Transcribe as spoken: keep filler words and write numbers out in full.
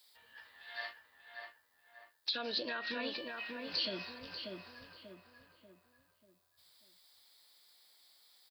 Time is it now for me? Now for me? Ten, ten, ten, ten.